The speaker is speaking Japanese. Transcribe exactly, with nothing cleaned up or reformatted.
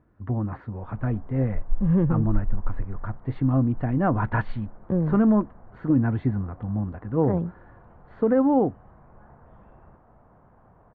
ボーナスをはたいてアンモナイトの化石を買ってしまうみたいな私、うん、それもすごいナルシズムだと思うんだけど、はい、それを